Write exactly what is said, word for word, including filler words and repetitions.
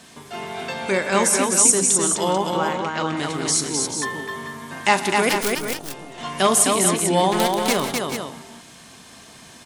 where Elsie was sent to an all-black elementary school. After grade, Elsie is in Walnut Hill.